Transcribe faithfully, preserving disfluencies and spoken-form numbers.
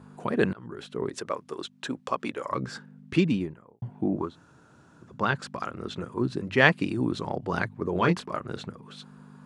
quite a number of stories about those two puppy dogs. Petey, you know, who was with a black spot on his nose, and Jackie, who was all black with a white spot on his nose.